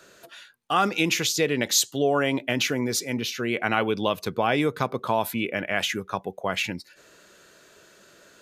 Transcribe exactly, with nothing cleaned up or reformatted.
I'm interested in exploring entering this industry, and I would love to buy you a cup of coffee and ask you a couple questions.